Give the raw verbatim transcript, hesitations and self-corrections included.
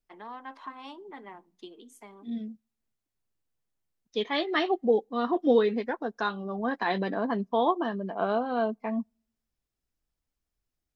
là nó nó thoáng, nên là chị nghĩ sao? Ừ. Chị thấy máy hút bụi ờ, hút mùi thì rất là cần luôn á, tại mình ở thành phố mà mình ở căn